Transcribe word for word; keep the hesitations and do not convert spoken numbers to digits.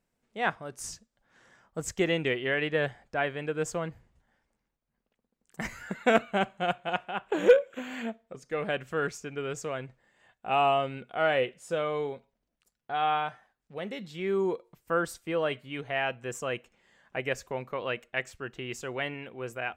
yeah, let's let's get into it. You ready to dive into this one? Let's go head first into this one. Um, all right. So, uh, when did you first feel like you had this, like, I guess, quote unquote, like expertise, or when was that